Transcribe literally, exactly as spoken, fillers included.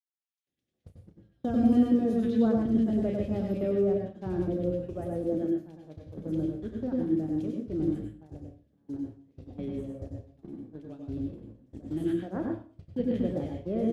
ሰሞኑን ብዙዎችን በተካሄደው የአፍሪካ መሪዎች ጉባኤ ለመሳተፍ በመጡት አንዳንዶች የመንግስት ባለስልጣናት ላይ በመንሰራራት የተዘጋጀ